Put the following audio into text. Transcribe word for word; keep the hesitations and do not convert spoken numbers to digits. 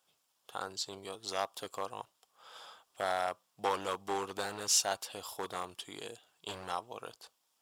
تنظیم یا ضبط کارام و بالا بردن سطح خودم توی این موارد.